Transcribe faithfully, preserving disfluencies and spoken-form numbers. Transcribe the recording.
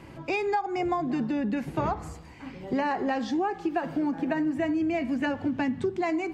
énormément de, de, de force. La, la joie qui va, qui va nous animer, elle vous accompagne toute l'année.